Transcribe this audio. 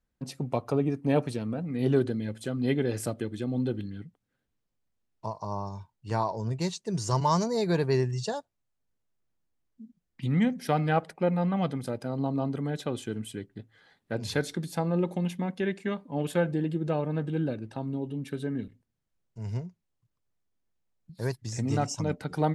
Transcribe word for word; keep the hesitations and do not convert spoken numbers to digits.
Çıkıp bakkala gidip ne yapacağım ben? Neyle ödeme yapacağım? Neye göre hesap yapacağım? Onu da bilmiyorum. Aa, ya onu geçtim. Zamanı neye göre belirleyeceğim? Bilmiyorum. Şu an ne yaptıklarını anlamadım zaten. Anlamlandırmaya çalışıyorum sürekli. Ya Hı. dışarı çıkıp insanlarla konuşmak gerekiyor ama bu sefer deli gibi davranabilirlerdi. Tam ne olduğunu çözemiyorum. Hı hı. Evet, bizi Senin deli aklına sanabilir. takılan